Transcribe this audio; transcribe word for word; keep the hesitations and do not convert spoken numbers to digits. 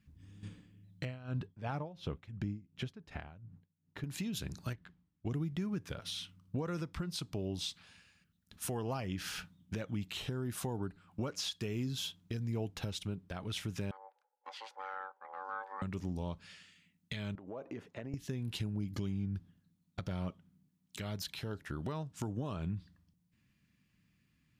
And that also can be just a tad confusing. Like, what do we do with this? What are the principles for life that we carry forward? What stays in the Old Testament? That was for them. This is there under the law. And what, if anything, can we glean about God's character? Well, for one,